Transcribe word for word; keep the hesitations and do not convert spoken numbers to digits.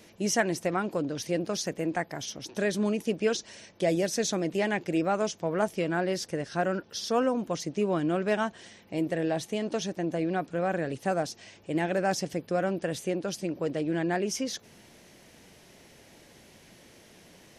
y San Esteban con doscientos setenta casos. Tres municipios que ayer se sometían a cribados poblacionales que dejaron solo un positivo en Olvega entre las ciento setenta y una pruebas realizadas. En Ágreda se efectuaron trescientos cincuenta y uno análisis.